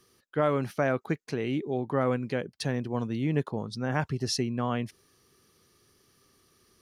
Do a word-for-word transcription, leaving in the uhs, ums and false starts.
grow and fail quickly or grow and go turn into one of the unicorns, and they're happy to see nine